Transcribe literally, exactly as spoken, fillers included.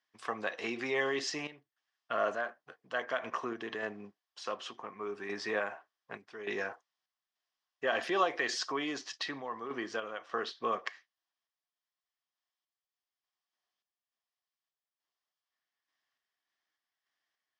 from the aviary scene. Uh, that that got included in subsequent movies, yeah, and three, yeah. Yeah, I feel like they squeezed two more movies out of that first book.